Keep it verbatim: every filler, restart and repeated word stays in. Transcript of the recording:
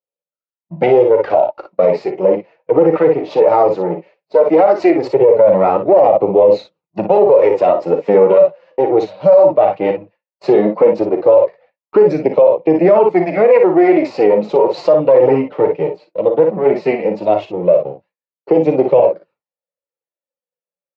being a cock, basically. A bit of cricket shithousery. So if you haven't seen this video going around, what happened was the ball got hit out to the fielder. It was hurled back in to Quinton de Kock. Quinton de Kock did the old thing that you only ever really see in sort of Sunday league cricket, and I've never really seen it international level. Quinton de Kock